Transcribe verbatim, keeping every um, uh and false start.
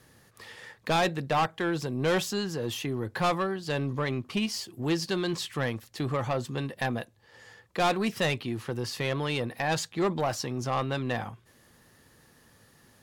Guide the doctors and nurses as she recovers, and bring peace, wisdom, and strength to her husband, Emmett. God, we thank you for this family and ask your blessings on them now.